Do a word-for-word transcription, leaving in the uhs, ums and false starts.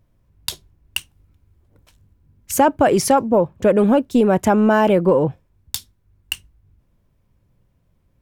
Sappo e soɓɓo to ɗum hokkiima tammare go'o.